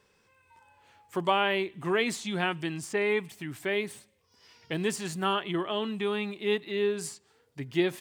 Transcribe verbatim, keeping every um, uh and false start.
For by grace you have been saved through faith, and this is not your own doing, it is the gift